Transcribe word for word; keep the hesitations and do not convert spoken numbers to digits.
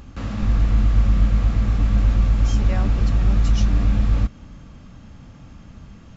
сериал пять минут тишины.